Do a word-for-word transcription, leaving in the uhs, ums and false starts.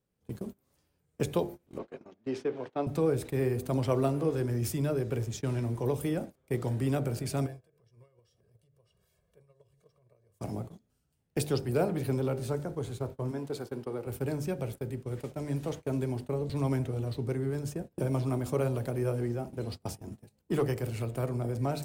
Esto lo que nos dice, por tanto, es que estamos hablando de medicina de precisión en oncología, que combina precisamente pues, nuevos equipos tecnológicos con radiofármaco. Este hospital, Virgen de la Risaca, pues es actualmente ese centro de referencia para este tipo de tratamientos que han demostrado un aumento de la supervivencia y además una mejora en la calidad de vida de los pacientes. Y lo que hay que resaltar una vez más